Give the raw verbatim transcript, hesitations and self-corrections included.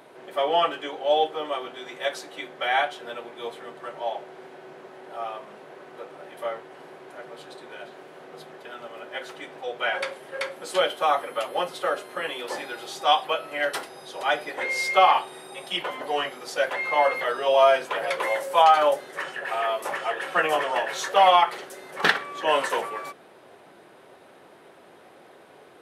If I wanted to do all of them, I would do the execute batch, and then it would go through and print all. Um, but if I, in fact, let's just do that. Let's pretend I'm going to execute the whole batch. This is what I was talking about. Once it starts printing, you'll see there's a stop button here, so I can hit stop and keep it from going to the second card if I realize that I have the wrong file, um, I was printing on the wrong stock, so on and so forth.